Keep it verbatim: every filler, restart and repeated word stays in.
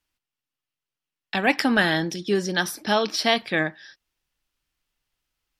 I recommend using a spell checker